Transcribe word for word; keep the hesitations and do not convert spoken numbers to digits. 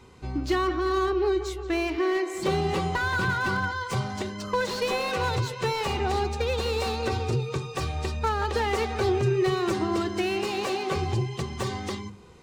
जहाँ मुझ पे हंसता खुशी मुझ पे रोती, अगर तुम न होते